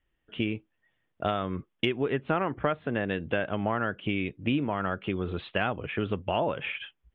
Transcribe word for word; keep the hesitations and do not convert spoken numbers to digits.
Um, it, it's not unprecedented that a monarchy, the monarchy, was established. It was abolished.